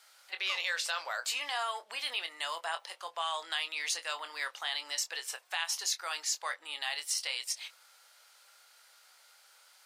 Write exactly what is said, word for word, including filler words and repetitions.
It'd be in here somewhere. Do you know, we didn't even know about pickleball nine years ago when we were planning this, but it's the fastest growing sport in the United States.